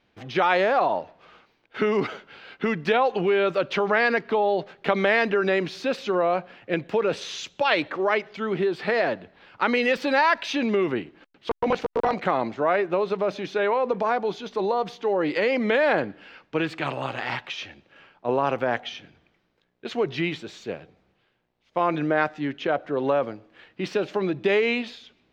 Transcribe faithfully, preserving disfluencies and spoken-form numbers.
Jael, who, who dealt with a tyrannical commander named Sisera and put a spike right through his head. I mean, it's an action movie. So much for rom-coms, right? Those of us who say, well, the Bible's just a love story. Amen. But it's got a lot of action, a lot of action. This is what Jesus said. It's found in Matthew chapter eleven. He says, from the days